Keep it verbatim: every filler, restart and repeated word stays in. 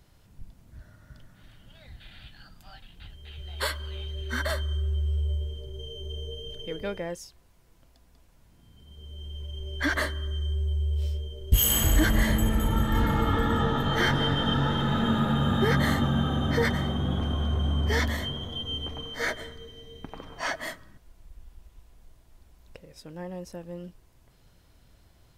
Here we go, guys. Okay, so nine nine seven.